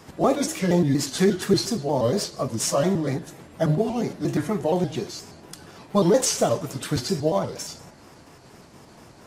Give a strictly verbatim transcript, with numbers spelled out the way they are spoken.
Why does Ken use two twisted wires of the same length, and why the different voltages? Well, let's start with the twisted wires.